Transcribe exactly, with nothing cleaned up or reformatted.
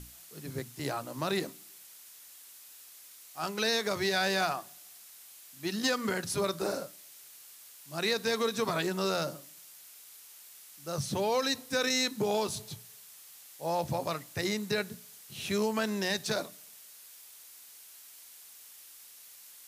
ഒരു വ്യക്തിയാണ് Mariyam. ആംഗ്ലേയ കവിയായ William Wordsworth മറിയത്തെക്കുറിച്ച് പറയുന്നത് the solitary boast of our tainted human nature.